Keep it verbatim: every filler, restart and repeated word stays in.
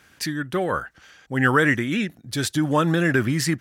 to your door. When you're ready to eat, just do one minute of easy